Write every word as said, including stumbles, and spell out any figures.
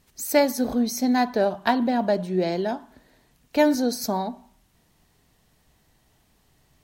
seize rue Sénateur Albert Baduel, quinze, cent